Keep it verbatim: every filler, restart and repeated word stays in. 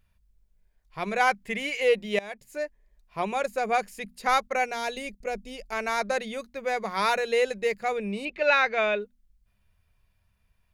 हमरा "three idiots" हमर सभक शिक्षा प्रणालीक प्रति अनादरयुक्त व्यवहार लेल देखब नीक लागल।